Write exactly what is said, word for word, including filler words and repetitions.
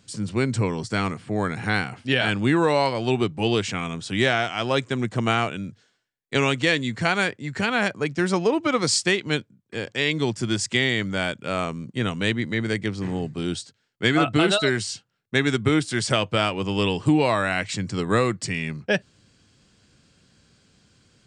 since win total's down at four and a half. Yeah, and we were all a little bit bullish on them. So yeah, I, I like them to come out and you know again you kind of you kind of like there's a little bit of a statement uh, angle to this game that um you know maybe maybe that gives them a little boost. Maybe the uh, boosters maybe the boosters help out with a little who are action to the road team.